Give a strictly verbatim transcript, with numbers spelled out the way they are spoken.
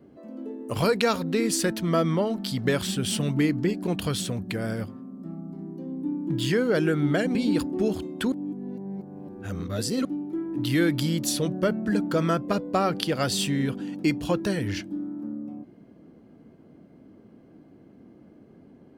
Regardez cette maman qui berce son bébé contre son cœur. Dieu a le même ire pour tout. Dieu guide son peuple comme un papa qui rassure et protège.